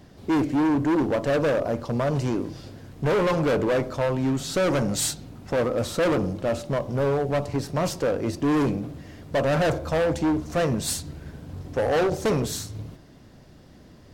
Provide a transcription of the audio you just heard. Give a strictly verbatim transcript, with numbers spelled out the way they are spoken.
If you do whatever I command you, no longer do I call you servants, for a servant does not know what his master is doing, but I have called you friends, for all things